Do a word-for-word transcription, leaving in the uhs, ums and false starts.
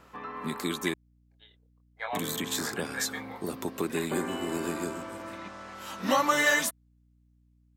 Не каждый при встрече сразу лапу подаю. Мама, я